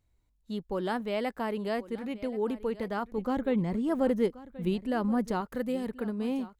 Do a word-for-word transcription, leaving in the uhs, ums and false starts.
இப்போல்லாம் வேலைக்காரிங்க திருடிட்டு ஓடி போயிட்டதா புகார்கள் நெறைய வருது. வீட்ல அம்மா ஜாக்கிரதையா இருக்கணுமே.